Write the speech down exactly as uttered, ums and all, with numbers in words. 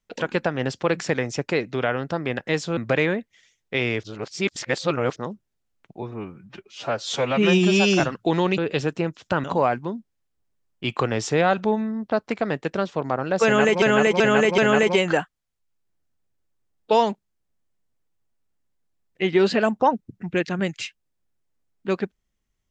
Otra que también es por excelencia que duraron también eso en breve, eh, pues los chips, esos los, ¿no? U- O sea, solamente sacaron Sí, un único ese tiempo tan bajo álbum y con ese álbum prácticamente transformaron la bueno, escena le, rock, bueno, le, bueno, escena, le, bueno, escena rock. leyenda. Punk. Ellos eran punk completamente. Lo que